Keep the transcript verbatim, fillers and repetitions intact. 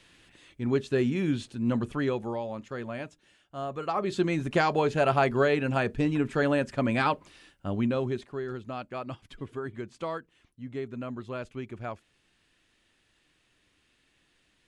in which they used number three overall on Trey Lance. Uh, but it obviously means the Cowboys had a high grade and high opinion of Trey Lance coming out. Uh, we know his career has not gotten off to a very good start. You gave the numbers last week of how